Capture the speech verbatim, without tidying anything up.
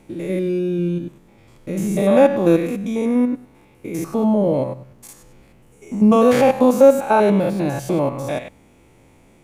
el, el sistema de poder bien es como no deja cosas a la imaginación, o sea,